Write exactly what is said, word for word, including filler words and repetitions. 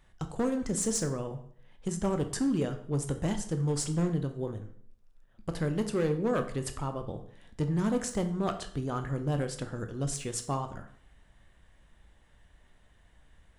According to Cicero, his daughter Tullia was the best and most learned of women, but her literary work, it is probable, did not extend much beyond her letters to her illustrious father.